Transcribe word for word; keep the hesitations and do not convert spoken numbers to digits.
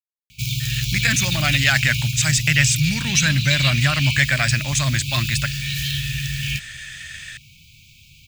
Miten suomalainen jääkiekko saisi edes murusen verran Jarmo Kekäläisen osaamispankista?